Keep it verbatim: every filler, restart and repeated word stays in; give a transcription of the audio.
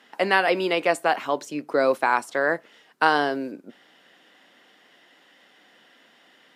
And that, I mean, I guess that helps you grow faster. Um